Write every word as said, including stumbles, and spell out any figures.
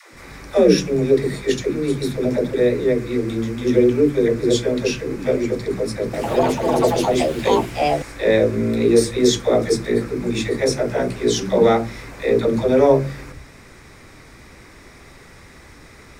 No już nie mówię o tych jeszcze innych instrumentach, które jak w Jeziorze Drutu, jak zaczynają też bawić w tych koncertach. Ale na przykład zapraszaliśmy tutaj, jest, jest szkoła Wyspy, mówi się Hesa, tak, jest szkoła Don Conero.